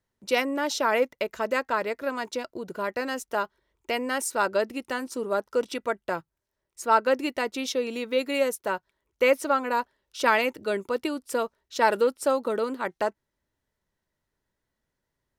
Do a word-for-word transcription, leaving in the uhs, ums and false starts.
जेन्ना शाळेत एखाद्या कार्यक्रमाचें उद्घाटन आसता तेन्ना स्वागत गितान सुरवात करची पडटा. स्वागत गिताची शैली वेगळी आसता तेच वांगडा शाळेंत गणपती उत्सव शारदोत्सव घडोवन हाडटात